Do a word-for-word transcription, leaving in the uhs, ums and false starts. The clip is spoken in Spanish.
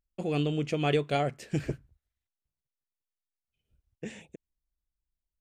jugando mucho Mario Kart.